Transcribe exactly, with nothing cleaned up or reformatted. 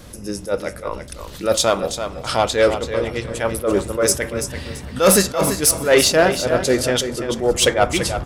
This data account. Dlaczego? Aha, czy ja już pewnie jakieś musiałem zdobyć, no bo jest takim dosyć obvious place'ie, raczej ciężko by go było przegapić.